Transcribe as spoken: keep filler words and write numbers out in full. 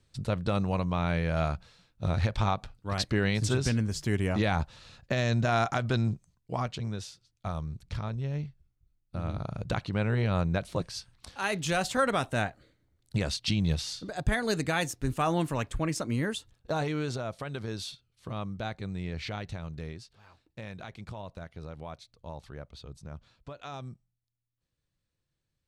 since I've done one of my uh, uh, hip hop right. experiences. Since you've been in the studio. Yeah. And uh, I've been watching this um, Kanye uh, documentary on Netflix. I just heard about that. Yes, genius. Apparently the guy's been following for like twenty something years. Uh, he was a friend of his from back in the uh, Chi-Town days. Wow. And I can call it that because I've watched all three episodes now. But um,